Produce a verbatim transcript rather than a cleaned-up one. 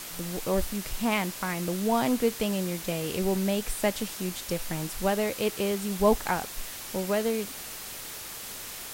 or if you can find the one good thing in your day, it will make such a huge difference. Whether it is you woke up, or whether